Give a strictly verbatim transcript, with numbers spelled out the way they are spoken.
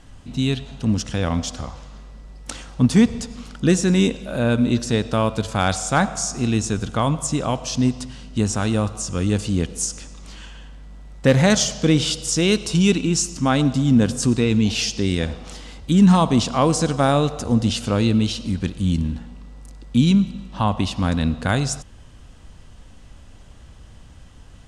Dir, du musst keine Angst haben. Und heute lese ich, ähm, ihr seht hier den Vers sechs, ich lese den ganzen Abschnitt Jesaja zweiundvierzig. Der Herr spricht, seht, hier ist mein Diener, zu dem ich stehe. Ihn habe ich auserwählt und ich freue mich über ihn. Ihm habe ich meinen Geist